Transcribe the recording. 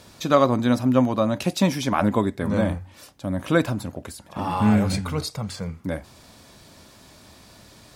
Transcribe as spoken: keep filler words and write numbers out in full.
치다가 던지는 삼 점보다는 캐치앤슛이 많을 거기 때문에 네. 저는 클레이 탐슨을 꼽겠습니다. 아, 음. 역시 클러치 탐슨. 네.